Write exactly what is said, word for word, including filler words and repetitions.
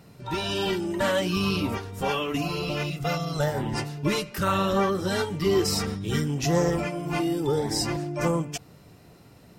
Being naive for evil ends, we call them disingenuous. Don't